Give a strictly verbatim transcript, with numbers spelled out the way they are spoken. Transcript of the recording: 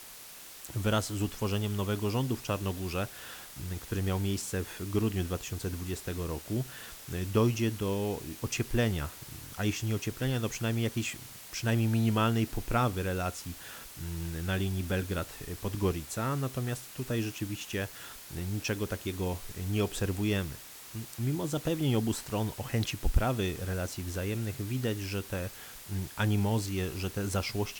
Wraz z utworzeniem nowego rządu w Czarnogórze, który miał miejsce w grudniu dwa tysiące dwudziestego roku, dojdzie do ocieplenia, a jeśli nie ocieplenia, no przynajmniej jakiejś przynajmniej minimalnej poprawy relacji na linii Belgrad-Podgorica, natomiast tutaj rzeczywiście niczego takiego nie obserwujemy. Mimo zapewnień obu stron o chęci poprawy relacji wzajemnych, widać, że te animozje, że te zaszłości